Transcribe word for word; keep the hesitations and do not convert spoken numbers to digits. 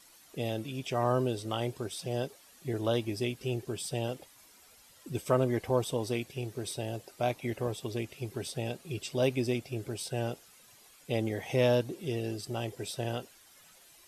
and each arm is nine percent, your leg is eighteen percent, the front of your torso is eighteen percent, the back of your torso is eighteen percent, each leg is eighteen percent, and your head is nine percent.